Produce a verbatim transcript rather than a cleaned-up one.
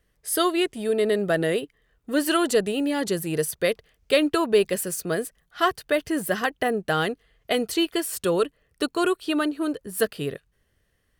صوویت یونینن بنٲوۍ وزروجدینیا جزیرس پٮ۪ٹھ کٮ۪نٹوبیکسس منٛز ہتھ پٮ۪ٹھٕ زٕ ہتھ ٹن تانۍ انتھریکس سٹور تہٕ کوٚرکھ یمن ہُنٛد ذخیرٕ۔